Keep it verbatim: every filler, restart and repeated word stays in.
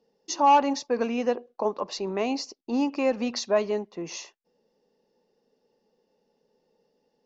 De húshâldingsbegelieder komt op syn minst ien kear wyks by jin thús.